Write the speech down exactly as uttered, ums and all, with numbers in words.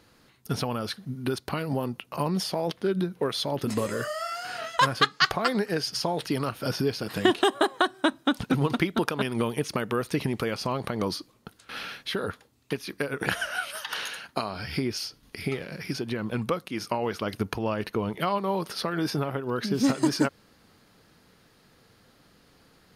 And someone asked, does Pine want unsalted or salted butter? And I said, Pine is salty enough as it is, I think. And when people come in and going, it's my birthday, can you play a song? Pine goes, sure. It's uh, uh, he's he uh, he's a gem. And Bucky's always like the polite going, oh no, sorry, this is not how it works. This is how, this is how